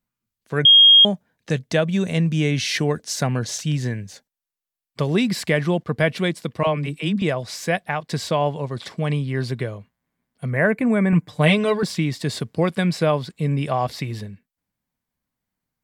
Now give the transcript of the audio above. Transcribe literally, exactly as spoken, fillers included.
For example, the W N B A's short summer seasons. The league's schedule perpetuates the problem the A B L set out to solve over twenty years ago. American women playing overseas to support themselves in the off-season.